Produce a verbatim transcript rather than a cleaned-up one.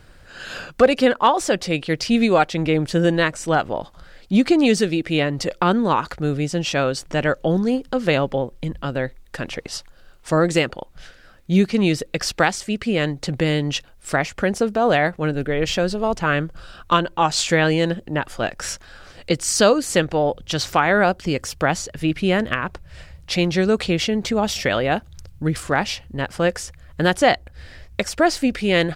But it can also take your T V watching game to the next level. You can use a V P N to unlock movies and shows that are only available in other countries. For example, you can use ExpressVPN to binge Fresh Prince of Bel-Air, one of the greatest shows of all time, on Australian Netflix. It's so simple. Just fire up the ExpressVPN app, change your location to Australia, refresh Netflix, and that's it. ExpressVPN